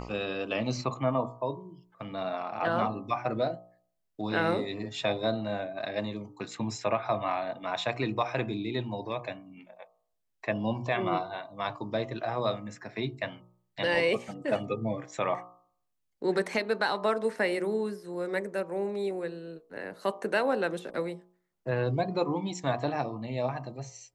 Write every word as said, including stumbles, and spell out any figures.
في العين السخنة أنا وأصحابي، كنا قعدنا على اه. البحر بقى اه. وشغلنا أغاني لأم كلثوم. الصراحة مع مع شكل البحر بالليل الموضوع كان كان ممتع، مم. مع مع كوباية القهوة أو النسكافيه. كان كان اي. الموضوع كان كان دمار صراحة. وبتحب بقى برضو فيروز وماجدة الرومي والخط ده ولا مش قوي؟ آه، ماجدة الرومي سمعت لها أغنية واحدة بس،